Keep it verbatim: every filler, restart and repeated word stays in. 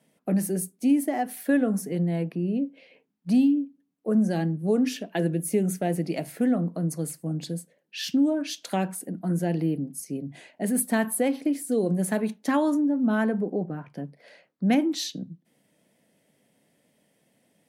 Und es ist diese Erfüllungsenergie, die unseren Wunsch, also beziehungsweise die Erfüllung unseres Wunsches, schnurstracks in unser Leben ziehen. Es ist tatsächlich so, und das habe ich tausende Male beobachtet, Menschen,